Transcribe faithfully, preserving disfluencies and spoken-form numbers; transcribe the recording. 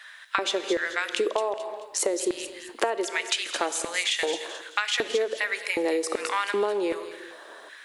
I shall hear about you all, says he. That is my chief consolation. I shall hear of everything that is going on among you.